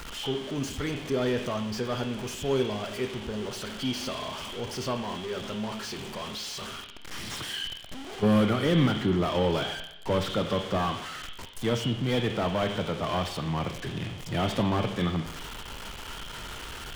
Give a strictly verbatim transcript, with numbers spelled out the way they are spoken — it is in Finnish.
kun, kun sprintti ajetaan, niin se vähän niin kuin spoilaa etupellossa kisaa. Ootko sä samaa mieltä Maxin kanssa? No en mä kyllä ole, koska tota, jos nyt mietitään vaikka tätä Aston Martinia, ja Aston Martinhan